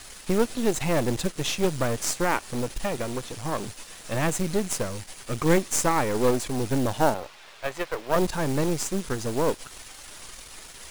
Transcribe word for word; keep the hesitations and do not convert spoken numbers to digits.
He lifted his hand and took the shield by its strap from the peg on which it hung, and as he did so, a great sigh arose from within the hall, as if at one time many sleepers awoke.